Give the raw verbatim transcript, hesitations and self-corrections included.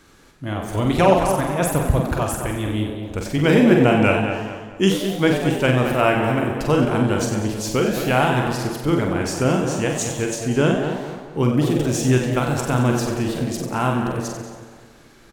Ja, freue mich auch. Das ist mein erster Podcast, Benjamin. Das kriegen wir hin miteinander. Ich möchte dich gleich mal fragen, wir haben einen tollen Anlass, nämlich zwölf Jahre bist du jetzt Bürgermeister, das jährt sich jetzt wieder. Und mich interessiert, wie war das damals für dich an diesem Abend, als